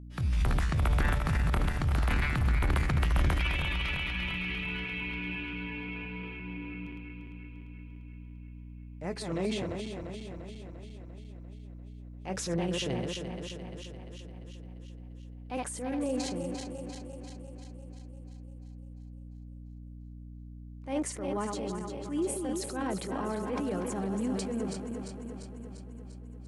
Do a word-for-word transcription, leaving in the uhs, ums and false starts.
Externation. Externation. Externation. Thanks for watching. Please subscribe to our videos on YouTube.